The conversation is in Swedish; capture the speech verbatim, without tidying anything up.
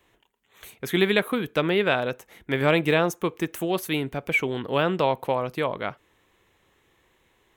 Jag skulle vilja skjuta med geväret, men vi har en gräns på upp till två svin per person och en dag kvar att jaga.